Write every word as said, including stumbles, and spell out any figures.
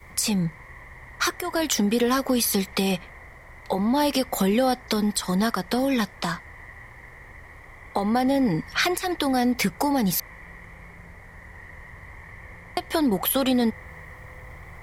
아침 학교 갈 준비를 하고 있을 때 엄마에게 걸려왔던 전화가 떠올랐다. 엄마는 한참 동안 듣고만 있었다. 편 목소리는